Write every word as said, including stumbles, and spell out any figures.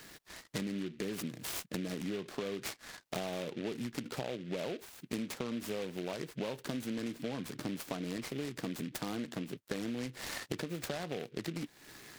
and in your business, and that you approach uh, what you could call wealth in terms of life. Wealth comes in many forms. It comes financially, it comes in time, it comes with family, it comes with travel. It could be